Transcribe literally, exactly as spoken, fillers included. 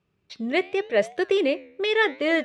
नृत्य प्रस्तुति ने मेरा दिल